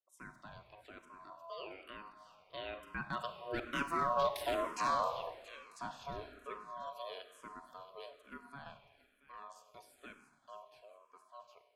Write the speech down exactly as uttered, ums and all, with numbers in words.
Whenever we can